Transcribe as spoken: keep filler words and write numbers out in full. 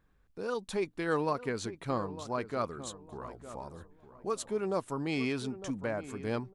They'll take their luck as it comes, like others, growled Father. What's good enough for me isn't too bad for them.